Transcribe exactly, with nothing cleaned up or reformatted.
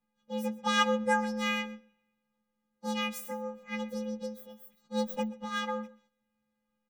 There's a battle going on. Share soul on a daily basis. It's a battle.